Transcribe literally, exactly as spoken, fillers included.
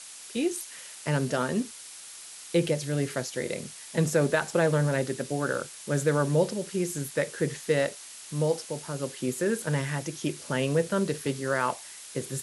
piece and I'm done, it gets really frustrating. And so that's what I learned when I did the border, was there were multiple pieces that could fit multiple puzzle pieces, and I had to keep playing with them to figure out, is this